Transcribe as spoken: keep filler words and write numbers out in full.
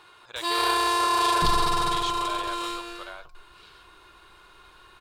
regionális gazdaságtudományi iskolájában doktorált.